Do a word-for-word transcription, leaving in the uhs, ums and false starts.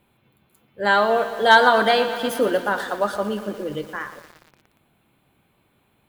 แล้วแล้วเราได้พิสูจน์หรือเปล่าคะว่าเขามีคนอื่นหรือเปล่า